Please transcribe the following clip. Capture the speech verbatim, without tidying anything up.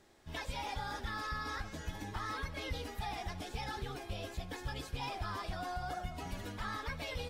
Ta zielona, a na tej lince, na tej zieloniutkiej się też kory śpiewają. A na tej lince